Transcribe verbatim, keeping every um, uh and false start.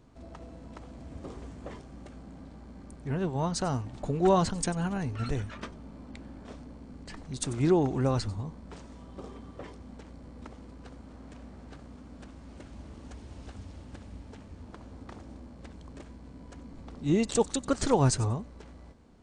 이런데 뭐 항상 공구와 상자는 하나 있는데 이쪽 위로 올라가서 이쪽 끝으로 가서